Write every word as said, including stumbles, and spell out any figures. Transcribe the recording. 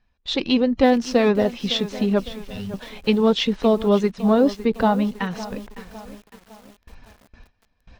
She even turned so that he should see her in what she thought was its most becoming aspect.